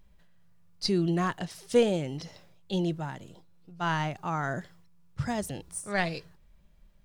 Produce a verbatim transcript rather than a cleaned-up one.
to not offend anybody by our presence. Right.